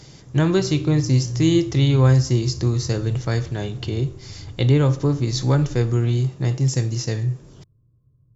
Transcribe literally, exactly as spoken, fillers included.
Number sequence is three three one six two seven five nine K and date of birth is first February nineteen seventy-seven.